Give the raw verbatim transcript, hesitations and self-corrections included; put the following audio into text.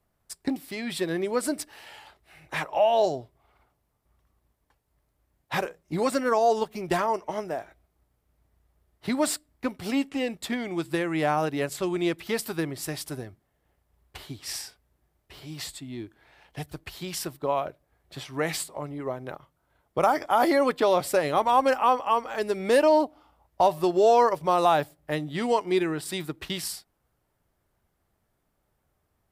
confusion, and he wasn't at all, had a, he wasn't at all looking down on that. He was completely in tune with their reality, and so when he appears to them, he says to them, peace, peace to you. Let the peace of God just rest on you right now. But I, I hear what y'all are saying. I'm, I'm, in, I'm, I'm in the middle of the war of my life, and you want me to receive the peace.